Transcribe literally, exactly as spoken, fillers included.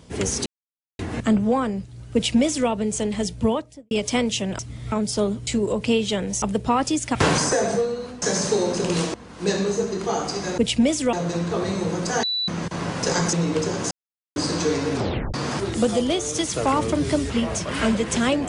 and one which Miz Robinson has brought to the attention of the Council two occasions of the party's several members of the party that which Miz Robinson have been coming over time to ask me to join them. But the list is far from complete, and the time